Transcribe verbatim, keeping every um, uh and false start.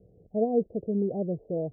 Her eyes took in the other shore.